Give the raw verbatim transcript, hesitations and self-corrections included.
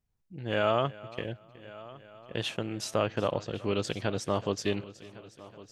Ja, okay. Ich finde Starkiller auch sehr cool, deswegen kann ich es nachvollziehen.